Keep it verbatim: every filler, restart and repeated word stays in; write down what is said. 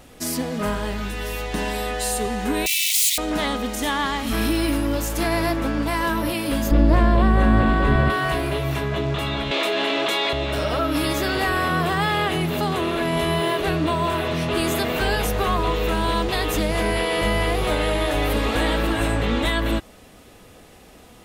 Alive, so we'll never die. He was dead, but now he's alive. Oh, he's alive forevermore. He's the firstborn from the dead. Forever and ever.